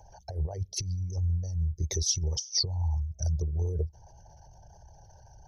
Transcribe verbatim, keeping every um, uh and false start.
I write to you young men because you are strong, and the word of